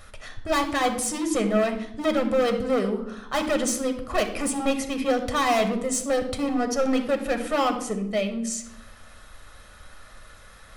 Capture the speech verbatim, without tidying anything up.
Black-Eyed Susan or Little Boy Blue. I go to sleep quick, 'cause he makes me feel tired with his slow tune what's only good for frogs and things.